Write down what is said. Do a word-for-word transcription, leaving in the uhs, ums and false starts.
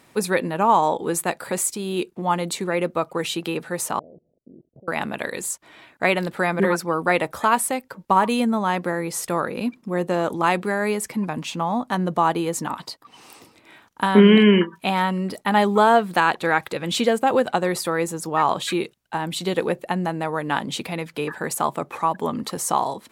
was written at all was that Christie wanted to write a book where she gave herself parameters, right? And the parameters were write a classic body in the library story where the library is conventional and the body is not. Um, mm. And and I love that directive. And she does that with other stories as well. She um, she did it with And Then There Were None. She kind of gave herself a problem to solve.